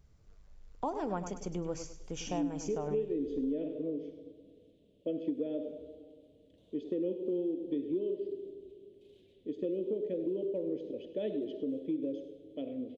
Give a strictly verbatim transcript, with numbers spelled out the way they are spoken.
All I wanted to do was to share my story. De enseñarnos, Juan Ciudad, este loco de Dios, este loco que anduvo por nuestras calles conocidas para nosotros.